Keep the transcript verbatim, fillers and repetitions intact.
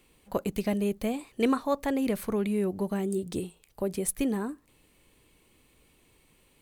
ko itiganite ni mahotanĩire bũrũri ũyũ ngoga nyingĩ. Conjestina